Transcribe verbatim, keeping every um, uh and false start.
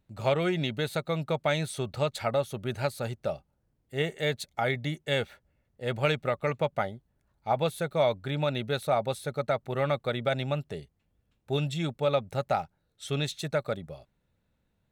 ଘରୋଇ ନିବେଶକଙ୍କ ପାଇଁ ସୁଧ ଛାଡ଼ ସୁବିଧା ସହିତ A H I D F ଏଭଳି ପ୍ରକଳ୍ପ ପାଇଁ ଆବଶ୍ୟକ ଅଗ୍ରୀମ ନିବେଶ ଆବଶ୍ୟକତା ପୂରଣ କରିବା ନିମନ୍ତେ ପୁଞ୍ଜି ଉପଲବ୍ଧତା ସୁନିଶ୍ଚିତ କରିବ ।